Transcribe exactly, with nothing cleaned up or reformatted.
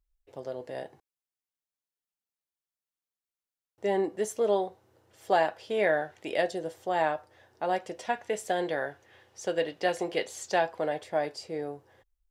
a little bit. Then this little flap here, the edge of the flap, I like to tuck this under so that it doesn't get stuck when I try to